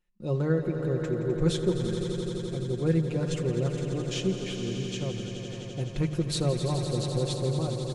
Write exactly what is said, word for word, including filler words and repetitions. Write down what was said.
Alaric and Gertrude were whisked away, and the waiting guests were left to look sheepishly at each other, and take themselves off as best they might.